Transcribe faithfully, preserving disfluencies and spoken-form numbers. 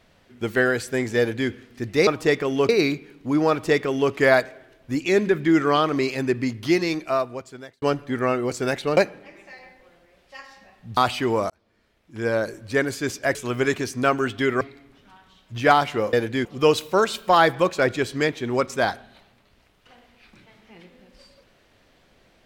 the various things they had to do. Today, we want to take a look, today, we want to take a look at the end of Deuteronomy and the beginning of, what's the next one? Deuteronomy, what's the next one? What? Joshua. The Genesis, Exodus, Leviticus, Numbers, Deuteronomy, Joshua. Had to do. Those first five books I just mentioned, what's that?